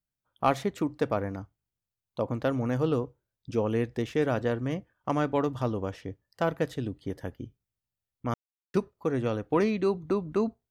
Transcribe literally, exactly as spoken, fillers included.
আর সে ছুটতে পারে না। তখন তার মনে হলো, জলের দেশে রাজার মেয়ে আমায় বড় ভালোবাসে, তার কাছে লুকিয়ে থাকি। মা চুপ করে জলে পড়েই ডুব ডুব ডুব